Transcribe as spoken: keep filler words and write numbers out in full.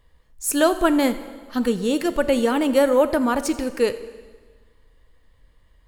Slow பண்ணு, அங்க ஏகப்பட்ட யானைங்க ரோட்ட மறைச்சிட்டு இருக்கு.